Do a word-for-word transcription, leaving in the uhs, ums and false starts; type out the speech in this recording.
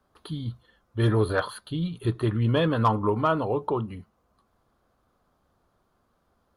Belozerski était lui-même un anglomane reconnu.